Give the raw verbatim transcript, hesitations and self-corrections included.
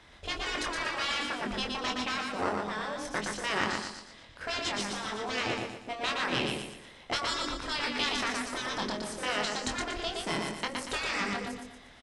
People tore away from the people they care for, closed or smashed. Creatures fell away, and memories. And all the player games are smelled and smashed and torn to pieces, and stabbed.